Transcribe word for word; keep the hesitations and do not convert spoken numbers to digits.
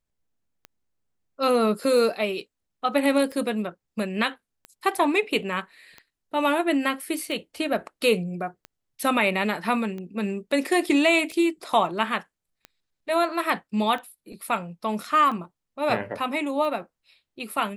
เออคือไอออปเพนไฮเมอร์คือเป็นแบบเหมือนนักถ้าจำไม่ผิดนะประมาณว่าเป็นนักฟิสิกส์ที่แบบเก่งแบบสมัยนั้นอะถ้ามันมันเป็นเครื่องคิดเลขที่ถอดรหัสเรียกว่ารหัสมอร์สอีกฝั่งตรงข้ามอะว่าแบบอ่าครับทำให้รู้ว่าแบบอีกฝั่ง